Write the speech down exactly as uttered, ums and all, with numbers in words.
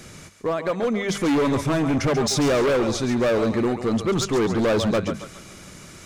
Right, got more news for you on the famed and troubled C R L, the City Rail Link in Auckland. It's been a story of delays and budget